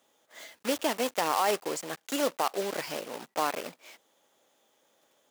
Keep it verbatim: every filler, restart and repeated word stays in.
Mikä vetää aikuisena kilpaurheilun parin?